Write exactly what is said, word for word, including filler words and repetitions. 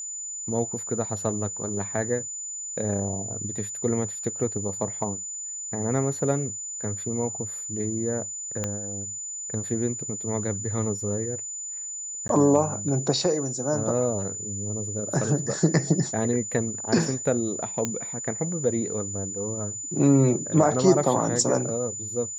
موقف كده حصل لك ولا حاجة، آه بتفت كل ما تفتكره تبقى فرحان. يعني أنا مثلا كان في موقف ليا، آه كان في بنت كنت معجب بيها وأنا صغير. الله، آه, ده انت شقي من زمان بقى. آه من وأنا صغير خالص بقى. يعني كان عارف أنت الحب، كان حب بريء والله اللي هو، أمم، ما لا أنا ما اكيد أعرفش طبعا حاجة، زمان. آه بالظبط.